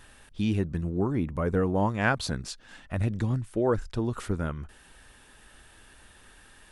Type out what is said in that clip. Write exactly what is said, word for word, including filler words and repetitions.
He had been worried by their long absence, and had gone forth to look for them.